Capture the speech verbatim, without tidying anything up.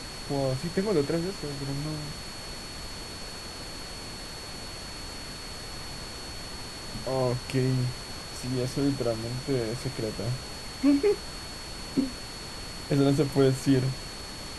Wow, sí tengo detrás de eso, pero no. Ok. Sí, es literalmente secreta. Eso no se puede decir.